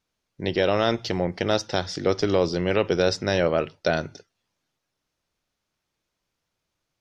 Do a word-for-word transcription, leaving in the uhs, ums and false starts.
نگرانند که ممکن است تحصیلات لازمه را به دست نیاورند